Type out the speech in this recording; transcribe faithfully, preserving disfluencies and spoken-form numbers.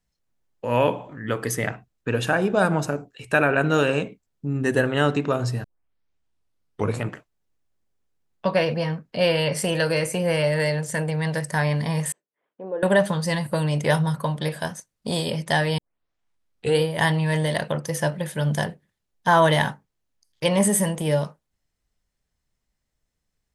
o lo que sea. Pero ya ahí vamos a estar hablando de un determinado tipo de ansiedad, por ejemplo. Ok, bien. Eh, sí, lo que decís de- del sentimiento está bien. Es, involucra funciones cognitivas más complejas y está bien eh, a nivel de la corteza prefrontal. Ahora, en ese sentido,